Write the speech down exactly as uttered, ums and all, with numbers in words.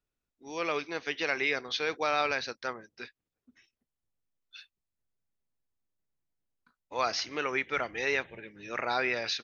Hubo la última fecha de la liga, no sé de cuál habla exactamente. O así me lo vi, pero a medias, porque me dio rabia eso.